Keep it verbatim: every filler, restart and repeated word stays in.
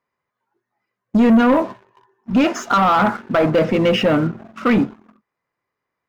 You know, gifts are, by definition, free.